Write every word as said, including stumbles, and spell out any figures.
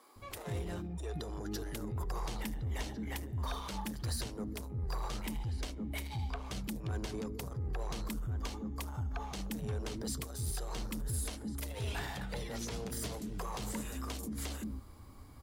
Baila, yo tomo mucho loco. Te sueno poco. Mi mano y el cuerpo. Yo no pescozo. Él hace un foco.